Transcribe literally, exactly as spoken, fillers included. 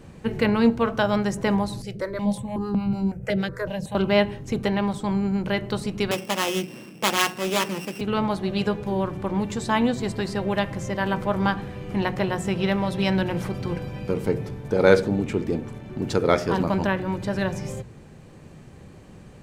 que no importa dónde estemos, si tenemos un tema que resolver, si tenemos un reto, City va a estar ahí para apoyarnos. Aquí lo hemos vivido por, por muchos años y estoy segura que será la forma en la que la seguiremos viendo en el futuro. Perfecto, te agradezco mucho el tiempo. Muchas gracias, Majo. Al contrario, muchas gracias.